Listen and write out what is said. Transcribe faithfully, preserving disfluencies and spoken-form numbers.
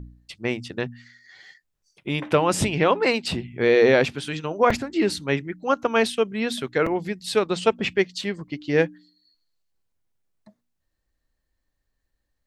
recentemente, né? Então, assim, realmente, é, as pessoas não gostam disso, mas me conta mais sobre isso. Eu quero ouvir do seu, da sua perspectiva o que que é.